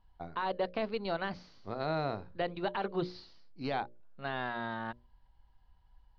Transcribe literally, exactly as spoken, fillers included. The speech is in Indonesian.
ada Kevin Yonas uh. dan juga Argus. Iya. Nah,